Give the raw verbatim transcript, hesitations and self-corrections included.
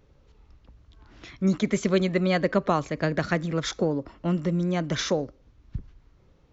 никита сегодня до меня докопался когда ходила в школу он до меня дошел